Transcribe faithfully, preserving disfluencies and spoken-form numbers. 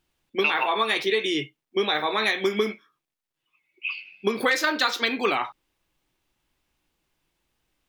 มึงหมายความว่าไงคิดได้ดีมึงหมายความว่าไงมึงมึงมึง question judgment กูเหรอ